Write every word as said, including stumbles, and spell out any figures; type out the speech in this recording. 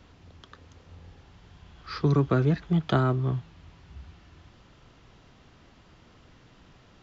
шуруповерт метабо